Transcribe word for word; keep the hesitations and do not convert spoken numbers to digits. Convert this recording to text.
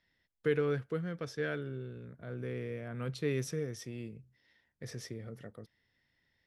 Pero después me pasé al, al de anoche y ese sí, ese sí es otra cosa.